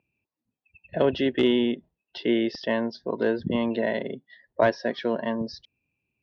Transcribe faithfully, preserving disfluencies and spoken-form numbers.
L G B T stands for lesbian, gay, bisexual and straight.